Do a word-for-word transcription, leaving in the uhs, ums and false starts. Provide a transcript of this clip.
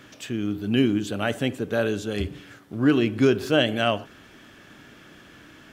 to the news, and I think that that is a really good thing. Now,